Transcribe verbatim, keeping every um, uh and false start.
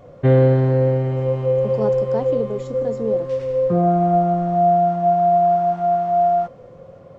Укладка кафеля больших размеров.